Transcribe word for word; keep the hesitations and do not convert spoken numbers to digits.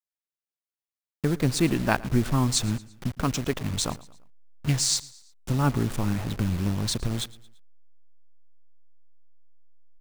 He reconsidered that brief answer and contradicted himself. Yes, the library fire has burned low, I suppose.